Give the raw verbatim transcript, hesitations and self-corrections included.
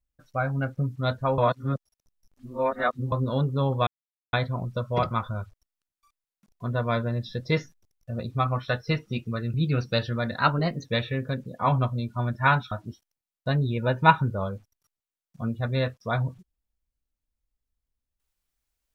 zweihundert, fünfhunderttausend und so weiter und so fort mache. Und dabei seine Statistik, ich mache auch Statistiken bei dem Video-Special, bei den Abonnenten-Special könnt ihr auch noch in den Kommentaren schreiben, was ich dann jeweils machen soll. Und ich habe jetzt zweihundert